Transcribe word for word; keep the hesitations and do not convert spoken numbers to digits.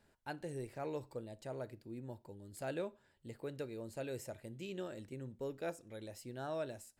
Antes de dejarlos con la charla que tuvimos con Gonzalo, les cuento que Gonzalo es argentino, él tiene un podcast relacionado a las